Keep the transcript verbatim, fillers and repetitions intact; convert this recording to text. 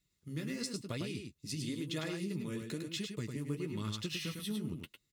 مےٚ نہٕ ٲس نہٕ پَیی زِ ییٚمہِ جایہِ ہٕنٛدۍ مٲلکن چھِ پٔتمہِ ؤرۍ ماسٹر شیف زیوٗنمُت۔